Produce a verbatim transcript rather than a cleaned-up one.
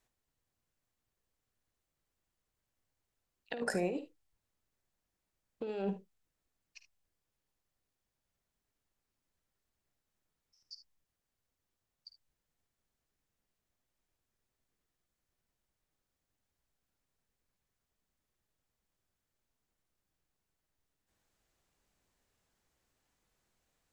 اوكي. امم.